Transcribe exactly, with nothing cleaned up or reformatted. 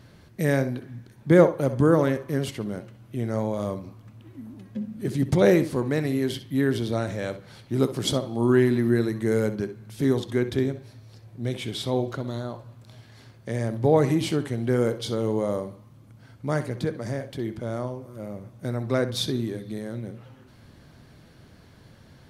and built a brilliant instrument. You know, um, if you play for many years, years as I have, you look for something really, really good that feels good to you. It makes your soul come out. And boy, he sure can do it. So, uh, Mike, I tip my hat to you, pal. Uh, and I'm glad to see you again. And